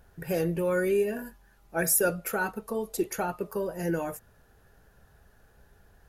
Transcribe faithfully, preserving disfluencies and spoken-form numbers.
Pandorea are subtropical to tropical and are